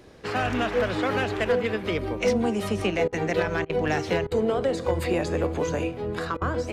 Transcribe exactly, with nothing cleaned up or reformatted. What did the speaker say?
Las personas que no tienen tiempo. Es muy difícil entender la manipulación. Tú no desconfías del Opus Dei, jamás.